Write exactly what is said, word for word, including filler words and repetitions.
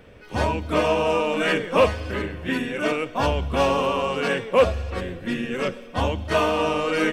Haukale hoppi vieren, haukale hoppi vieren, haukale